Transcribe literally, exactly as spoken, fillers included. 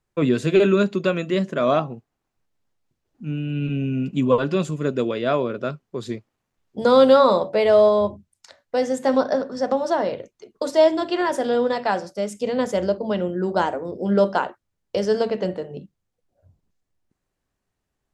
Yo sé que el lunes tú también tienes trabajo. Mm, igual tú no sufres de guayabo, ¿verdad? ¿O sí? No, no, pero pues estamos, eh, o sea, vamos a ver. Ustedes no quieren hacerlo en una casa, ustedes quieren hacerlo como en un lugar, un, un local. Eso es lo que te entendí.